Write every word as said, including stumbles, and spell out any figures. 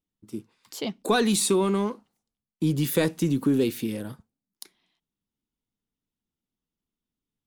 Sì. Quali sono i difetti di cui vai fiera?